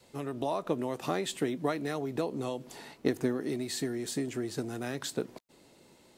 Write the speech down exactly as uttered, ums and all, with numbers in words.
hundred block of North High Street. Right now, we don't know if there were any serious injuries in that accident.